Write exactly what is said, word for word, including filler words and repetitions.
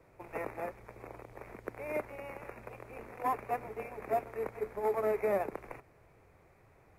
from the internet. It is, it is what seventeen seventy-six over again.